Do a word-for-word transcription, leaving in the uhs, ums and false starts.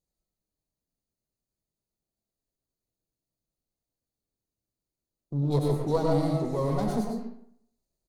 Y efectivamente, y además es